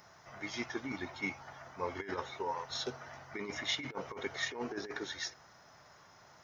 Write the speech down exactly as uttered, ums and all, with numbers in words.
visite l'île qui, malgré l'affluence, bénéficie d'une protection des écosystèmes.